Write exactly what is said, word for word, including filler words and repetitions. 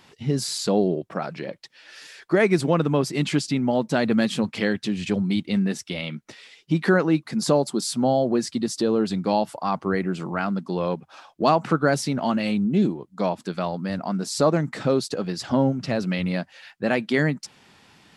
his soul project. Greg is one of the most interesting multi-dimensional characters you'll meet in this game. He currently consults with small whiskey distillers and golf operators around the globe while progressing on a new golf development on the southern coast of his home, Tasmania, that I guarantee